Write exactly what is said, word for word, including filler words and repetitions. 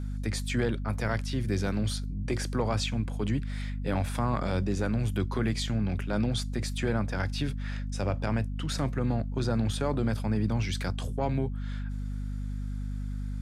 textuelles interactives, des annonces d'exploration de produits et enfin euh, des annonces de collection. Donc l'annonce textuelle interactive, ça va permettre tout simplement aux annonceurs de mettre en évidence jusqu'à trois mots